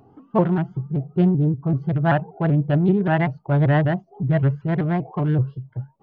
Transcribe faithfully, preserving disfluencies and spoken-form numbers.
forma se pretenden conservar cuarenta mil varas cuadradas de reserva ecológica.